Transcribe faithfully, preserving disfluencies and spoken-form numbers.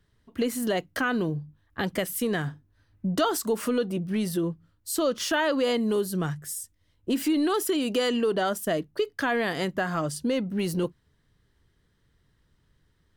places like Kano and Katsina, dust go follow the breeze o, so try wear nose mask. If you know say you get load outside, quick carry am enter house make breeze no